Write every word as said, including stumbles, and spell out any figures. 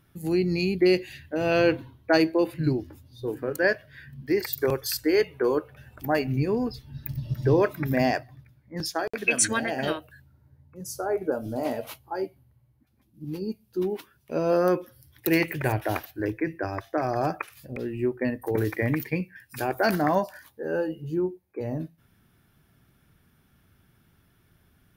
we need a uh, type of loop. So for that, this dot state dot my news dot map. Inside the It's one map, o'clock. inside the map, I need to uh, create data like a data. Uh, you can call it anything. Data now. Uh, you can